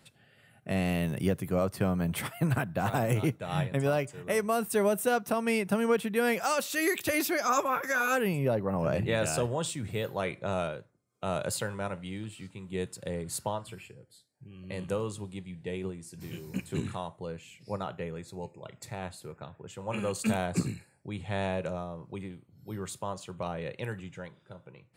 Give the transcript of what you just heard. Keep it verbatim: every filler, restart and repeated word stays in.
and you have to go up to him and try and not die, not die and, and be like, "Hey, monster, what's up? Tell me, tell me what you're doing." "Oh shit, you're chasing me! Oh my god!" And you like run away. Yeah. So once you hit like uh, uh, a certain amount of views, you can get a sponsorships, mm. and those will give you dailies to do to accomplish. Well, not dailies, so well, like tasks to accomplish. And one of those tasks we had, uh, we we were sponsored by an energy drink company.